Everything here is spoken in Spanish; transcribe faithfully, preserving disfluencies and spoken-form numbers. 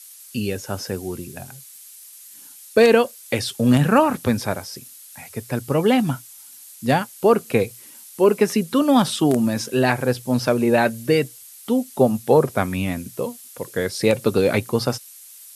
y esa seguridad. Pero es un error pensar así. Es que está el problema, ¿ya? ¿Por qué? Porque si tú no asumes la responsabilidad de tu comportamiento, porque es cierto que hay cosas